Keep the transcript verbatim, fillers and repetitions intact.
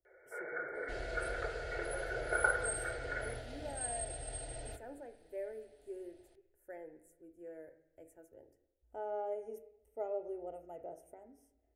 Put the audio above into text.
super important. You are, it sounds like very good friends with your ex-husband. Uh, he's probably one of my best friends.